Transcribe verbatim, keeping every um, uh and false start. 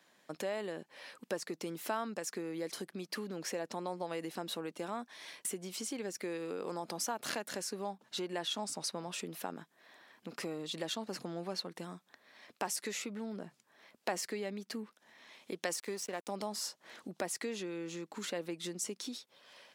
un tel, ou parce que t'es une femme, parce qu'il y a le truc MeToo, donc c'est la tendance d'envoyer des femmes sur le terrain. C'est difficile parce qu'on entend ça très très souvent. J'ai de la chance, en ce moment je suis une femme. Donc euh, j'ai de la chance parce qu'on m'envoie sur le terrain. Parce que je suis blonde, parce qu'il y a MeToo, et parce que c'est la tendance, ou parce que je, je couche avec je ne sais qui.